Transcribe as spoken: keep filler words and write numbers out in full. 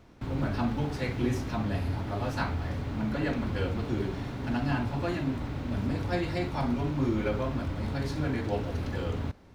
ก็เหมือนทำพวกเช็คลิสต์ทำอะไรครับแล้วก็สั่งไปมันก็ยังเหมือนเดิมก็คือพนักงานเขาก็ยังเหมือนไม่ค่อยให้ความร่วมมือแล้วก็เหมือนไม่ค่อยเชื่อในตัวผมเหมือนเดิม